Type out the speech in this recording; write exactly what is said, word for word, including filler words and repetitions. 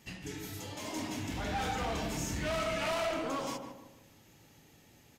I have drums. Go, go!